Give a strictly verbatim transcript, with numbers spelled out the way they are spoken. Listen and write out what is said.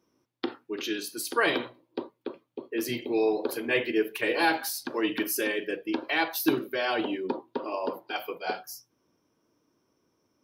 which is the spring, is equal to negative kx, or you could say that the absolute value of f of x